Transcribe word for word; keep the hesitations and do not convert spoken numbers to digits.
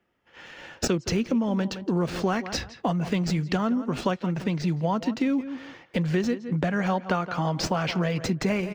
So take a moment, reflect on the things you've done, reflect on the things you want to do, and visit betterhelp dot com slash Ray today.